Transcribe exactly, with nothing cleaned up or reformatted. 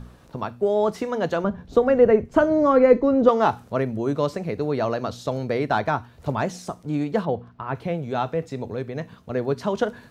同埋過千蚊嘅獎品送俾你哋親愛嘅觀眾啊！我哋每個星期都會有禮物送俾大家，同埋喺十二月一號阿 Ken 與阿啤節目裏邊咧，我哋會抽出